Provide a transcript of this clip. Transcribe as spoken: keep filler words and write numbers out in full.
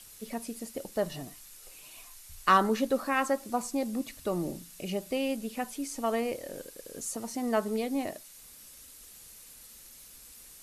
dýchací cesty otevřené. A může docházet vlastně buď k tomu, že ty dýchací svaly se vlastně nadměrně